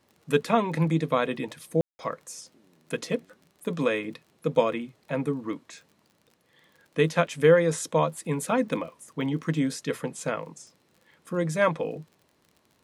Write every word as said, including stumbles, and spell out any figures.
The tongue can be divided into four parts: the tip, the blade, the body, and the root. They touch various spots inside the mouth when you produce different sounds. For example,